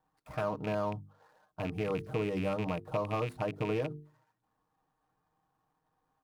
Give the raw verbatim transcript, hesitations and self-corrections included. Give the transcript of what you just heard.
count now. I'm here with Kalia Young, my co-host. Hi, Kalia.